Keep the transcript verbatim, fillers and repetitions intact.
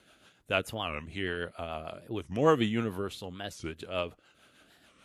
That's why I'm here uh, with more of a universal message of